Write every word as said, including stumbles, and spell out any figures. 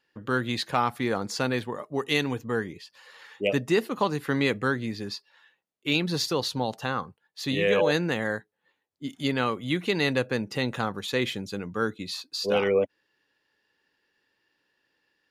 Bergie's Coffee on Sundays. We're, we're in with Bergie's. Yep. The difficulty for me at Bergie's is Ames is still a small town. So you yeah. go in there, you, you know, you can end up in ten conversations in a Bergie's stop. Literally.